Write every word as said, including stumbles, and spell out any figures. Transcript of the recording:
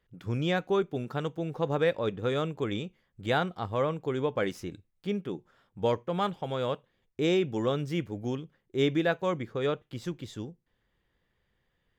ধুনীয়াকৈ পুংখানুপুংখভাৱে অধ্যয়ন কৰি জ্ঞান আহৰণ কৰিব পাৰিছিল কিন্তু বৰ্তমান সময়ত এই বুৰঞ্জী ভূগোল এইবিলাকৰ বিষয়ত কিছু কিছু